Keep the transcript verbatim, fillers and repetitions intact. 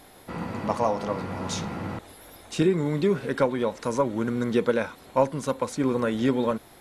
бақылап отырамыз болмашы. Терең өңдеу экологиялық таза өнімнің кепілі. Алтын сапа сыйлығына ие болған